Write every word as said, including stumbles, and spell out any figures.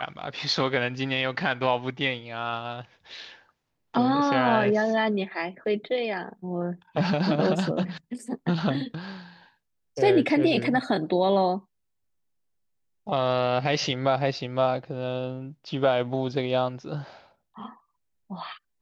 感吧。比如说，可能今年又看多少部电影啊。对，虽哦，然 原来你还会这样，我我无所谓。所以你对，看电影看的确实，很多喽？呃，还行吧，还行吧，可能几百部这个样子。哇，